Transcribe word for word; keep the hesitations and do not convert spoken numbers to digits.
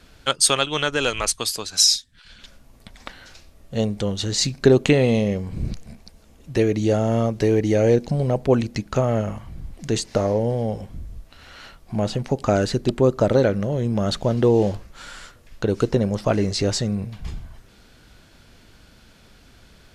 Ah, son algunas de las más costosas. Entonces sí creo que debería, debería haber como una política de Estado más enfocada a ese tipo de carreras, ¿no? Y más cuando creo que tenemos falencias en,